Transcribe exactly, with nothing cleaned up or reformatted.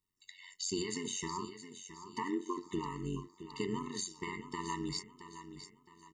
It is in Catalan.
Si és això, tan proclami que no respecta l'amistat